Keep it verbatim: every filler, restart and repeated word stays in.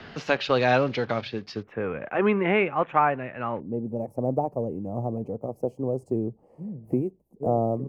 The sexual, like, I don't jerk off shit to to it. I mean, hey, I'll try and I and I'll maybe the next time I'm back, I'll let you know how my jerk off session was to Mm. feet. Yeah, Um,